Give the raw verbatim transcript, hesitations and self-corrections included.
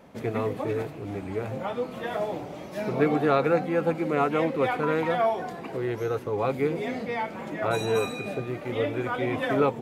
के नाम से उनने लिया है। उनने मुझे आग्रह किया था कि मैं आ जाऊं तो अच्छा रहेगा, तो ये मेरा सौभाग्य है। आज कृष्ण जी की मंदिर की शिला